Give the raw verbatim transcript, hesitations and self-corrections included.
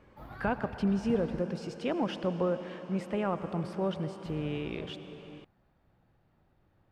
Как оптимизировать вот эту систему, чтобы не стояло потом сложностей?